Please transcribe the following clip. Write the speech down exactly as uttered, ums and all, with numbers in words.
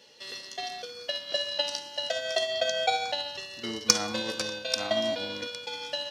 ดูน้ำดูน้ำ